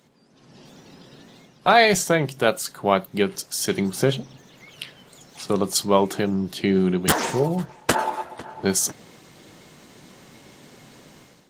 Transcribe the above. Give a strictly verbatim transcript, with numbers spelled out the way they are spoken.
I think that's quite good sitting position. So let's weld him to the main floor. This